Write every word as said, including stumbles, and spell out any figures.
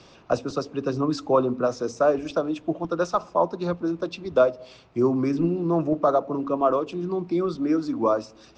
as pessoas pretas não escolhem para acessar é justamente por conta dessa falta de representatividade. Eu mesmo não vou pagar por um camarote onde não tem os meus iguais.